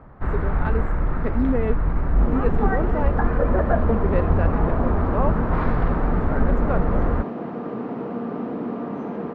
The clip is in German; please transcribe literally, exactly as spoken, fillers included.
Alles per E-Mail, wie es gewohnt seid. Und wir werden dann in der Folge drauf die Fragen dazu beantworten.